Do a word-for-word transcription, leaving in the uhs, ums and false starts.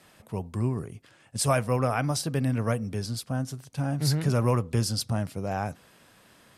Row Brewery. And so I wrote, a, I must have been into writing business plans at the time because mm-hmm. I wrote a business plan for that.